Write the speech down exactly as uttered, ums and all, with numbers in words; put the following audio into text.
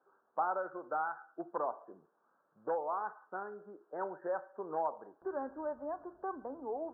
para ajudar o próximo. Doar sangue é um gesto nobre. Durante o evento também houve